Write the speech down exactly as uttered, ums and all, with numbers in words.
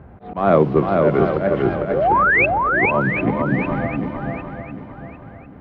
Smiles of satisfaction.